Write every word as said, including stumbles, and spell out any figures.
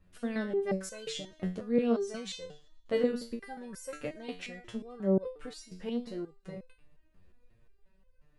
frown and vexation at the realization that it was becoming second nature to wonder what Prissy Pantin would think.